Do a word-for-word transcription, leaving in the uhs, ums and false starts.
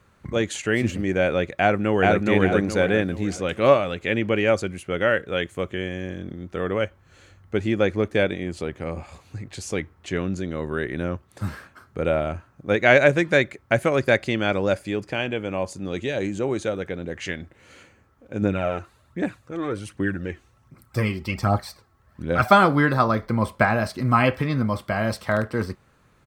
like strange to me that like out of nowhere, out of like, nowhere Dana brings that in, and he's like, oh, like anybody else, I'd just be like, all right, like fucking throw it away. But he like looked at it and he's like, oh, like just like jonesing over it, you know. But uh, like I, I think like I felt like that came out of left field kind of, and all of a sudden like, yeah, he's always had like an addiction, and then uh, yeah, I don't know, it's just weird to me. Then he detoxed. Yeah. I found it weird how like the most badass, in my opinion, the most badass character is the